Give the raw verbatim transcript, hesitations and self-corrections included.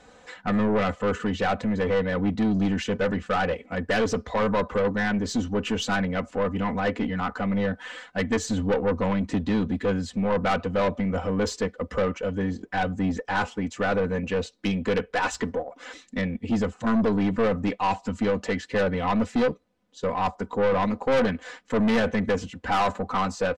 I remember when I first reached out to him, he's like, hey, man, we do leadership every Friday. Like, that is a part of our program. This is what you're signing up for. If you don't like it, you're not coming here. Like, this is what we're going to do, because it's more about developing the holistic approach of these of these athletes rather than just being good at basketball. And he's a firm believer of the off the field takes care of the on the field. So off the court, on the court. And for me, I think that's such a powerful concept